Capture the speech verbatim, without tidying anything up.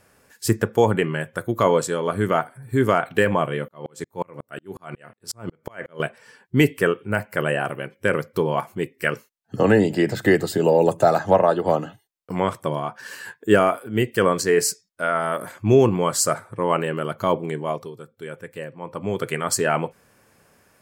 Sitten pohdimme, että kuka voisi olla hyvä, hyvä demari, joka voisi korvata Juhan, ja saimme paikalle Mikkel Näkkäläjärven. Tervetuloa, Mikkel. No niin, kiitos, kiitos. Ilo olla täällä vara-Juhana. Mahtavaa. Ja Mikkel on siis äh, muun muassa Rovaniemellä kaupunginvaltuutettu ja tekee monta muutakin asiaa, mutta